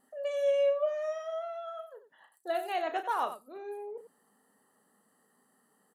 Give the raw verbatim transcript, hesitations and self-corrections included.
ดีมาก แล้วไง เราก็ตอบ อืม